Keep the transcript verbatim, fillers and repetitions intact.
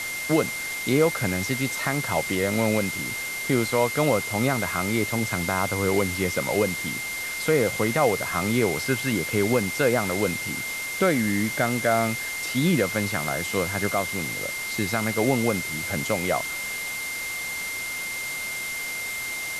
问，也有可能是去参考别人问问题。譬如说，跟我同样的行业，通常大家都会问一些什么问题？所以回到我的行业，我是不是也可以问这样的问题？对于刚刚奇艺的分享来说，他就告诉你了，事实上那个问问题很重要。